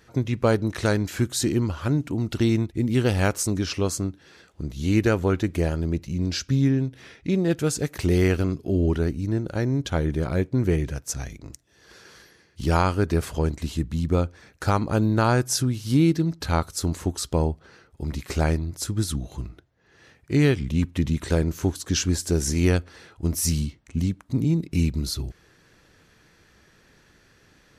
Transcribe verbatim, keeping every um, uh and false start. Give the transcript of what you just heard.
die beiden kleinen Füchse im Handumdrehen in ihre Herzen geschlossen, und jeder wollte gerne mit ihnen spielen, ihnen etwas erklären oder ihnen einen Teil der alten Wälder zeigen. Jahre, der freundliche Biber, kam an nahezu jedem Tag zum Fuchsbau, um die Kleinen zu besuchen. Er liebte die kleinen Fuchsgeschwister sehr, und sie liebten ihn ebenso.